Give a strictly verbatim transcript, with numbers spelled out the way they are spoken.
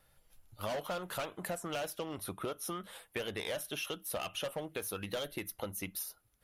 Rauchern Krankenkassenleistungen zu kürzen, wäre der erste Schritt zur Abschaffung des Solidaritätsprinzips.